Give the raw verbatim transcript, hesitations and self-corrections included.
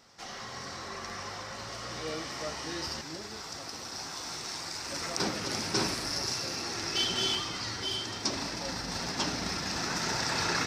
Vamos fazer esse mundo.